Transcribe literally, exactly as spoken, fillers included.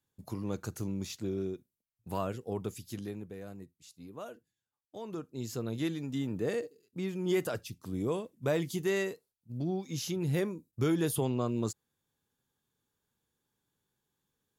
kuruluna katılmışlığı var. Orada fikirlerini beyan etmişliği var. on dört Nisan'a gelindiğinde bir niyet açıklıyor. Belki de bu işin hem böyle sonlanması